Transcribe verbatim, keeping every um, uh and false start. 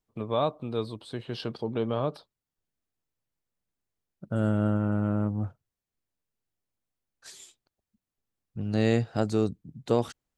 warten, der so psychische Probleme hat? Ähm, nee, also doch